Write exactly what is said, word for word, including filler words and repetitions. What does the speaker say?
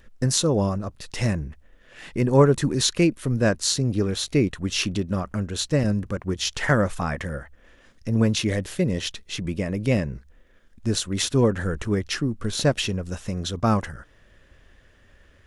and so on up to ten, in order to escape from that singular state which she did not understand but which terrified her, and when she had finished she began again. This restored her to a true perception of the things about her.